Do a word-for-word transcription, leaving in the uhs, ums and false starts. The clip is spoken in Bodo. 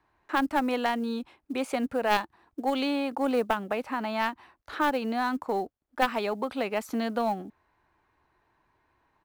हान्था-मेलानि बेसेनफोरा गले-गले बांबाय थानाया थारैनो आंखौ गाहायाव बोख्लायगासिनो दं।